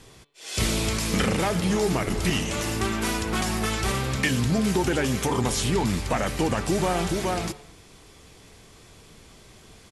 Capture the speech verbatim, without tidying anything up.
Radio Martí. El mundo de la información para toda Cuba, Cuba.